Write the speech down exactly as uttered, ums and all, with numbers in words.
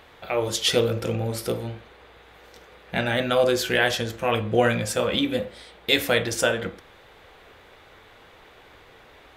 I was chilling through most of them. And I know this reaction is probably boring as hell, even if I decided to